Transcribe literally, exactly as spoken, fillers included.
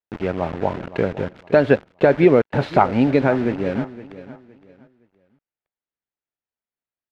边吧，忘了。对对，但是在比尔他嗓音跟他这个人。